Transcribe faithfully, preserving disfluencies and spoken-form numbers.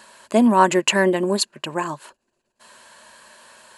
Then Roger turned and whispered to Ralph.